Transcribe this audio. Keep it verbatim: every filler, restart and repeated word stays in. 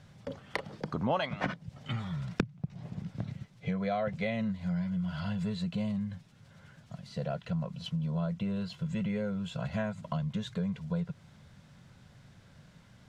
Good morning. Here we are again. Here I am in my high-vis again. I said I'd come up with some new ideas for videos. I have. I'm just going to weigh the